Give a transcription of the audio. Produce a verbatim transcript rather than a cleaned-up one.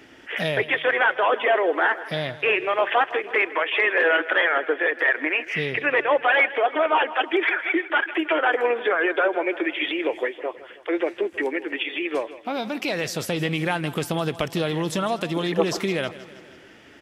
Eh. Perché sono arrivato oggi a Roma eh. e non ho fatto in tempo a scendere dal treno alla stazione Termini sì. e tu mi dici, oh Parenzo, ma come va il partito, il partito della rivoluzione? Io ho detto, è un momento decisivo questo, ho detto a tutti, un momento decisivo. Vabbè, perché adesso stai denigrando in questo modo il partito della rivoluzione? Una volta ti volevi pure scrivere